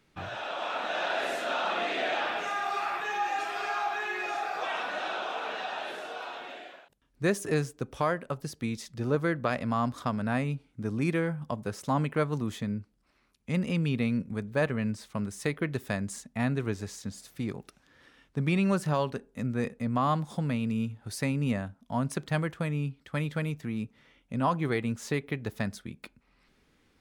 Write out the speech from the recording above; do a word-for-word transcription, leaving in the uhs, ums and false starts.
This is the part of the speech delivered by Imam Khamenei, the leader of the Islamic Revolution, in a meeting with veterans from the Sacred Defense and the Resistance Field. The meeting was held in the Imam Khomeini Husseiniya on September twentieth, twenty twenty-three, inaugurating Sacred Defense Week.